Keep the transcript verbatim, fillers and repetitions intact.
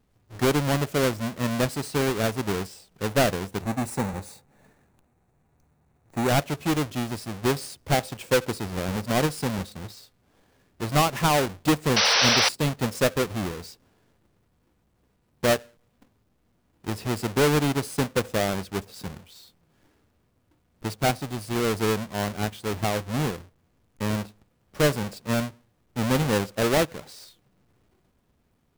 good and wonderful as, and necessary as it is, as that is, that he be sinless, the attribute of Jesus that this passage focuses on is not his sinlessness, is not how different and distinct and separate he is, but is his ability to sympathize with sinners. This passage zeroes in on actually how near and present and, in many ways, are like us.